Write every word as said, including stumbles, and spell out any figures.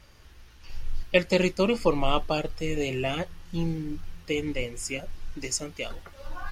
El territorio formaba parte de la Intendencia de Santiago.